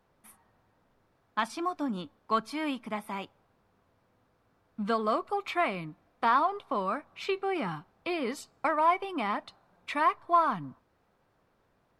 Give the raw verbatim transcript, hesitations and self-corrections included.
足元にご注意ください。The local train bound for Shibuya is arriving at track one.